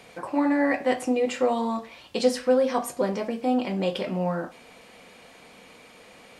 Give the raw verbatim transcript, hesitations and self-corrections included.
A corner that's neutral. It just really helps blend everything and make it more